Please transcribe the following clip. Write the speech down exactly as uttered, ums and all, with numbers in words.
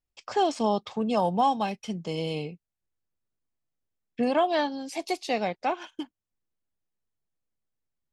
테크여서 돈이 어마어마할 텐데, 그러면 셋째 주에 갈까?